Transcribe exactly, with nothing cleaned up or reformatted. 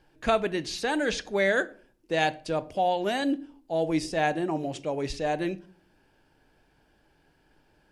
coveted center square that uh, Paul Lynde always sat in, almost always sat in,